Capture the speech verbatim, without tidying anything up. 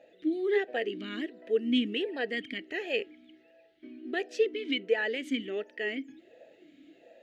पूरा परिवार बुनने में मदद करता है। बच्चे भी विद्यालय से लौटकर